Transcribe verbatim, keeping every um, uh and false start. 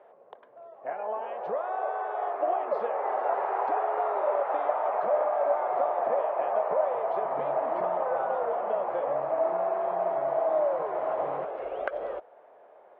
And a line drive wins it. Beyond Cora walk-off hit, and the Braves have beaten Colorado one nothing.